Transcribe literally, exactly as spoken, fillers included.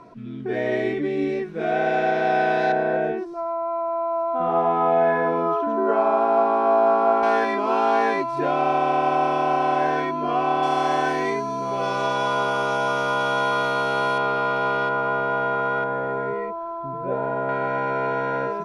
Baby, that's I'll try my time, my mind. That's